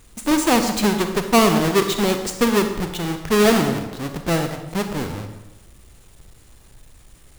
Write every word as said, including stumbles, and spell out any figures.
It's this attitude of the farmer which makes the wood pigeon preeminent with the bird of February.